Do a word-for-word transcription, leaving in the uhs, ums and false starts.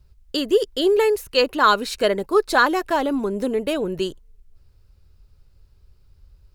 ఇది ఇన్లైన్ స్కేట్ల ఆవిష్కరణకు చాలా కాలం ముందు నుండే ఉంది.